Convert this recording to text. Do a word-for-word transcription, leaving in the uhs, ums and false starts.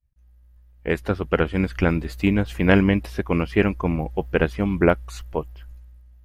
Estas operaciones clandestinas finalmente se conocieron como Operación Black Spot.